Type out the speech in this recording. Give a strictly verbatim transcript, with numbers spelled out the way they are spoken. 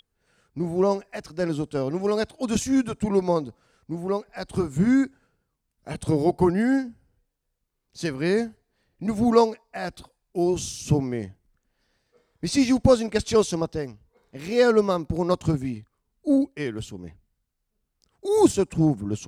Nous voulons être dans les hauteurs. Nous voulons être au-dessus de tout le monde. Nous voulons être vus, être reconnus. C'est vrai. Nous voulons être au sommet. Mais si je vous pose une question ce matin, réellement pour notre vie, où est le sommet? Où se trouve le sommet?